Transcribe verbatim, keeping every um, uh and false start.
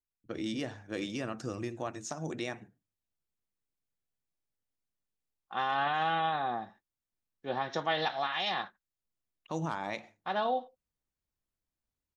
Gợi ý à? Gợi ý là nó thường liên quan đến xã hội đen. À, cửa hàng cho vay nặng lãi à? Không phải. À đâu,